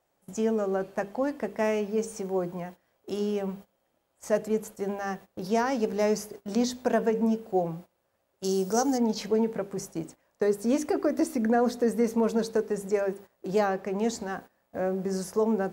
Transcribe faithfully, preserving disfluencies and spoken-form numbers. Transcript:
сделала такой, какая есть сегодня. И, соответственно, я являюсь лишь проводником. И главное, ничего не пропустить. То есть есть какой-то сигнал, что здесь можно что-то сделать. Я, конечно, безусловно,